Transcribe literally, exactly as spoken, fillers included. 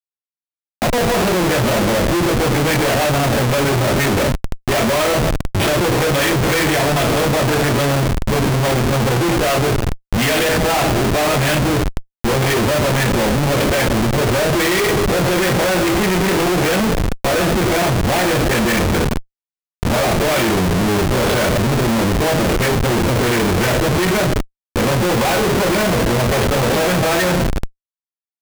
Não posso começar com a puta possivelmente errada na campanha da vida. E agora, já sofrendo aí o freio de arrumação para a decisão sobre os novos campos do Estado e alertar o Parlamento sobre exatamente alguns aspectos do projeto e receber frase que inimigo do governo para explicar várias tendências. Relatório do processo número nove pontos, feito pelo conselheiro Gerson Figa, levantou vários problemas com a questão orçamentária